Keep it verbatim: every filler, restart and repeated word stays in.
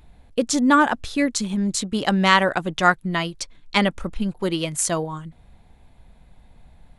It did not appear to him to be a matter of a dark night and a propinquity and so on.